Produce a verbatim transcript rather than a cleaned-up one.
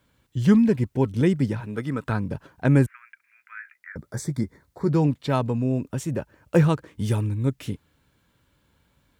ꯌꯨꯝꯗꯒꯤ ꯄꯣꯠ ꯂꯩꯕ ꯌꯥꯍꯟꯕꯒꯤ ꯃꯇꯥꯡꯗ ꯑꯦꯃꯥꯖꯣꯟ ꯃꯣꯕꯥꯏꯜ ꯑꯦꯞ ꯑꯁꯤꯒꯤ ꯈꯨꯗꯣꯡꯆꯥꯕ ꯃꯑꯣꯡ ꯑꯁꯤꯗ ꯑꯩꯍꯥꯛ ꯌꯥꯝꯅ ꯉꯛꯈꯤ ꯫